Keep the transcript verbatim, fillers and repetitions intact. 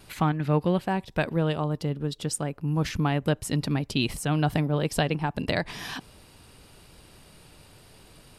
fun vocal effect, but really all it did was just like mush my lips into my teeth. So nothing really exciting happened there.